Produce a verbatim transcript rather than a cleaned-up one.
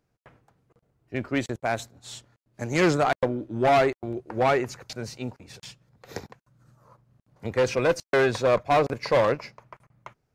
to increase its capacitance. And here's the idea why why its capacitance increases. Okay, so let's say there is a positive charge